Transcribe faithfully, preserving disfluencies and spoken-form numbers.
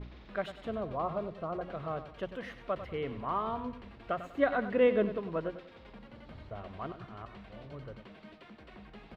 कश्चन वाहनचालकः चतुष्पथे मां तस्य अग्रे गन्तुं वदति। सा मनः मोदति।